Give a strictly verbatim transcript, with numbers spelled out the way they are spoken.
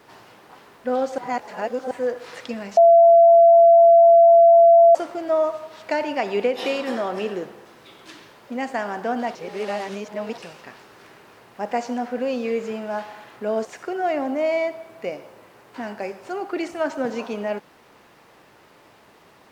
ろうそくが長ぐつつきました。ろうそくの光が揺れているのを見る。皆さんはどんな気分になるでしょうか。私の古い友人はろうそくのよねって、なんかいつもクリスマスの時期になる